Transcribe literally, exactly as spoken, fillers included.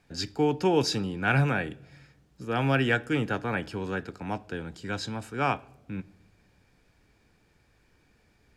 自己投資にならない、ちょっとあんまり役に立たない教材とかもあったような気がしますが、うん